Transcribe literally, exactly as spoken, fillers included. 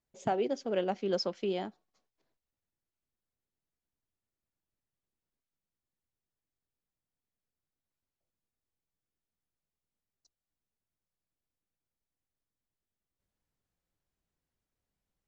sabido sobre la filosofía.